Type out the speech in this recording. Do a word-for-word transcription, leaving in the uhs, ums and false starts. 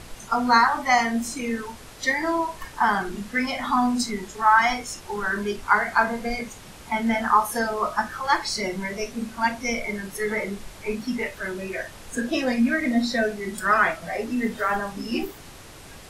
allow them to journal, um, bring it home to draw it or make art out of it, and then also a collection where they can collect it and observe it and, and keep it for later. So Kayla, you were going to show your drawing, right? You had drawn a leaf.